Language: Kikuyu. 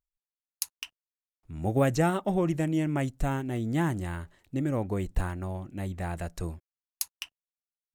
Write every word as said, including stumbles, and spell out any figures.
Mũgwanja ũhũrithanie maita na inyanya nĩ mĩrongo ĩtano na ithathatũ.